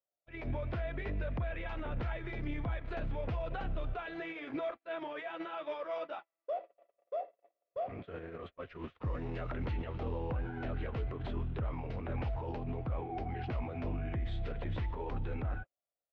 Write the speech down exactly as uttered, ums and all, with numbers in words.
Потребі, тепер я на драйві, мій вайб це свобода, тотальний ігнор, це моя нагорода. Це розпачу у скронях, тремтіння в долонях. Я випив цю драму, немов холодну каву. Між нами нулі, стерті всі координати.